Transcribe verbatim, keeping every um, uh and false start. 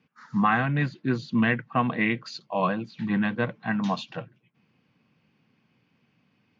Mayonnaise is made from eggs, oils, vinegar and mustard.